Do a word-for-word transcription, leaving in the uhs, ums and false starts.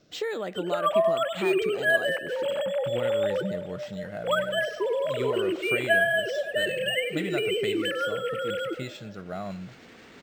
sure, like, a lot of people have had to analyze this shit. For whatever reason the abortion you're having is, you're afraid of this thing. Maybe not the baby itself, but the implications around